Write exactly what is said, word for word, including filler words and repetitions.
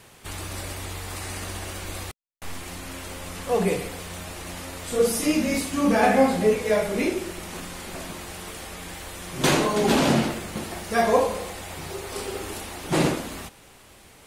Okay, so see these two diagrams very carefully. So, देखो